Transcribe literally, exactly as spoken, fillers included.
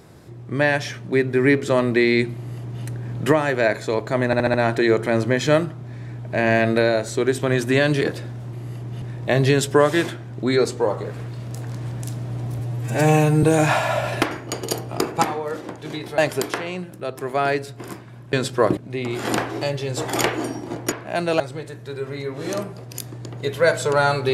mesh with the ribs on the drive axle coming in and out of your transmission. And uh, so this one is the engine engine sprocket, wheel sprocket, and uh, power to be thanks the chain that provides engine sprocket, the engine sprocket, and transmitted to the rear wheel. It wraps around the